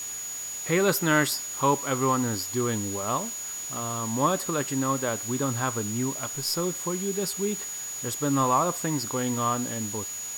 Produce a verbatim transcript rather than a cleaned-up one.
Hey listeners, hope everyone is doing well. Um, wanted to let you know that we don't have a new episode for you this week. There's been a lot of things going on in both